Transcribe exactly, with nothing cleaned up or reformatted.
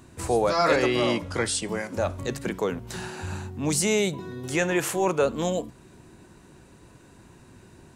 Старая это и красивая. Да, это прикольно. Музей Генри Форда, ну...